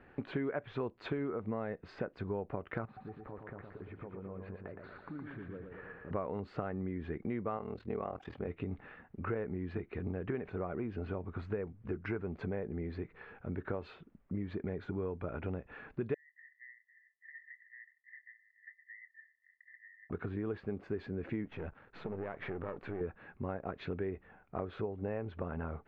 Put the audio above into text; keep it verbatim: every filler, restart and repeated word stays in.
To episode two of my Set to Go podcast. This podcast, as you probably know, is exclusively about unsigned music, new bands, new artists making great music and uh, doing it for the right reasons, as well, because they're, they're driven to make the music and because music makes the world better, doesn't it? The day because if you're listening to this in the future, some of the action you're about to hear might actually be household names by now.